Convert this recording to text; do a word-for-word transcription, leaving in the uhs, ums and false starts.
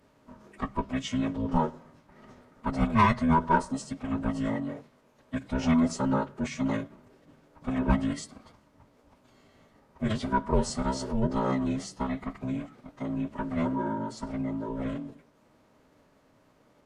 как по причине блуда, подвергает ее опасности прелюбодеяния, и кто женится на отпущенной, прелюбодействует. Эти вопросы развода, они стали как мир. Это не проблема современного времени.